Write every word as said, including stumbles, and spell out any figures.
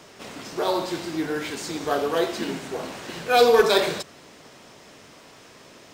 relative to the inertia seen by the right tuning fork. In other words, I can